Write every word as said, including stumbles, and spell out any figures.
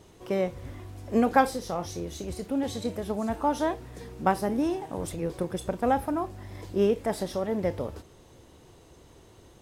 Que no cal ser soci, o sigui, si tu necessites alguna cosa, vas allí, o sigui, truques per telèfon i t'assessoren de tot.